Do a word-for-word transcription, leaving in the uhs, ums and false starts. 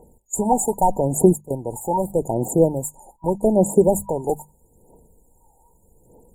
Su música consiste en versiones de canciones muy conocidas por Led